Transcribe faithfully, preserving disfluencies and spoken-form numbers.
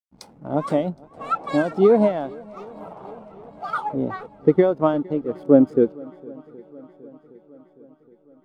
Okay. Now what do you have? Yeah. The girls want to take their swimsuits.